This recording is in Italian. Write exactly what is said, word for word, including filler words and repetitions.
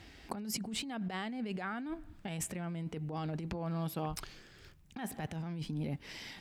Quando si cucina bene vegano è estremamente buono, tipo non lo so. Aspetta, fammi finire.